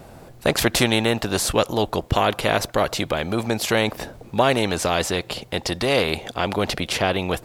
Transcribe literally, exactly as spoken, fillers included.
Thanks for tuning in to the Sweat Local podcast brought to you by Movement Strength. My name is Isaac, and today I'm going to be chatting with